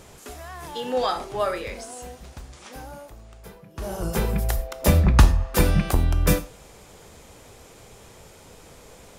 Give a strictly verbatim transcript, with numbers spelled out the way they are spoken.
Imua Warriors.